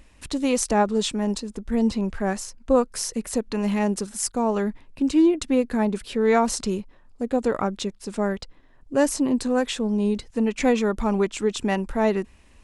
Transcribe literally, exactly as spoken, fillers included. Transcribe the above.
After the establishment of the printing press, books, except in the hands of the scholar, continued to be a kind of curiosity, like other objects of art, less an intellectual need than a treasure upon which rich men prided.